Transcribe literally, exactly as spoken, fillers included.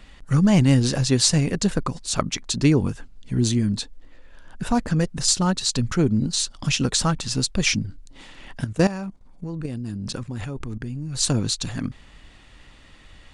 "Romayne is, as you say, a difficult subject to deal with," he resumed. "If I commit the slightest imprudence, I shall excite his suspicion, and there will be an end of my hope of being of service to him.